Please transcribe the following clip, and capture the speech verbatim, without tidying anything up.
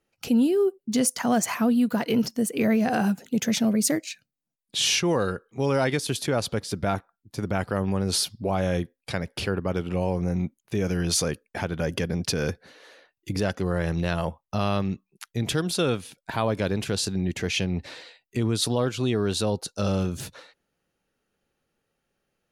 Can you just tell us how you got into this area of nutritional research? Sure. Well, I guess there's two aspects to back to the background. One is why I kind of cared about it at all. And then the other is like, how did I get into exactly where I am now? Um, in terms of how I got interested in nutrition, it was largely a result of